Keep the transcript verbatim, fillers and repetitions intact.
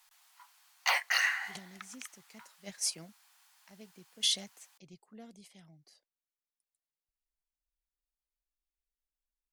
Il en existe quatre versions, avec des pochettes et des couleurs différentes.